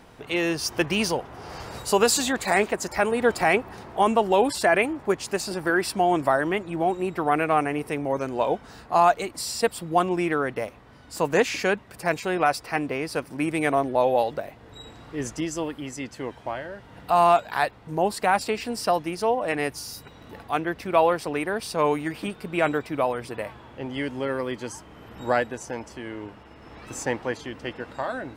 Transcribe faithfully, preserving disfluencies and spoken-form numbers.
is the diesel. So this is your tank. It's a ten liter tank. On the low setting, which this is a very small environment, you won't need to run it on anything more than low. Uh, it sips one liter a day. So this should potentially last ten days of leaving it on low all day. Is diesel easy to acquire? Uh, at most gas stations sell diesel, and it's under two dollars a liter, so your heat could be under two dollars a day. And you would literally just ride this into the same place you'd take your car and